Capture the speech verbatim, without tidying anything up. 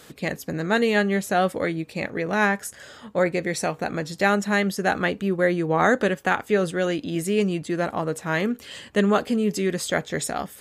You can't spend the money on yourself, or you can't relax or give yourself that much downtime. So that might be where you are. But if that feels really easy and you do that all the time, then what can you do to stretch yourself?